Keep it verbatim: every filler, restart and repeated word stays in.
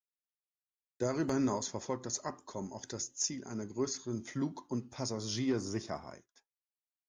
Darüber hinaus verfolgt das Abkommen auch das Ziel einer größeren Flug- und Passagiersicherheit.